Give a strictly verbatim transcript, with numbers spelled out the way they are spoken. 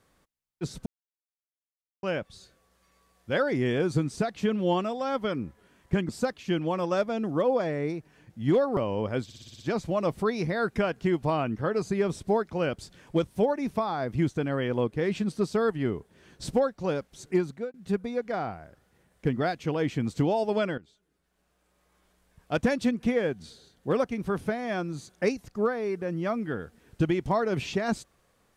Clips. There he is in section one eleven. Section one eleven, row A. Your row has just won a free haircut coupon courtesy of Sport Clips with forty-five Houston area locations to serve you. Sport Clips is good to be a guy. Congratulations to all the winners. Attention kids, we're looking for fans eighth grade and younger to be part of Shasta